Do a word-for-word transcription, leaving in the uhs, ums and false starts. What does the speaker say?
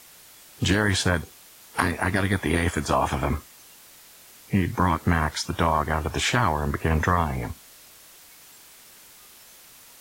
Jerry said, I, I gotta get the aphids off of him. He brought Max the dog out of the shower and began drying him.